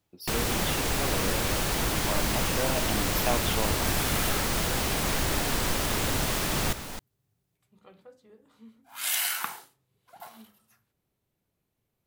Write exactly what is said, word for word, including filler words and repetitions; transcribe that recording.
Observing Chico are Metra and the South Shoreline. Encore une fois, si tu veux.